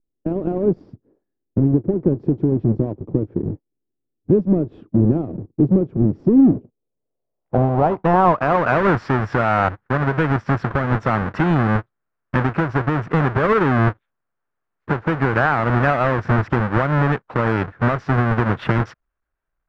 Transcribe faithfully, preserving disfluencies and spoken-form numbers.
Ellis, I mean, the point guard situation's off the cliff here. This much we know. This much we see. Well, right now, El Ellis is uh, one of the biggest disappointments on the team. And because of his inability to figure it out, I mean, El Ellis in this game, one minute played, must have even given a chance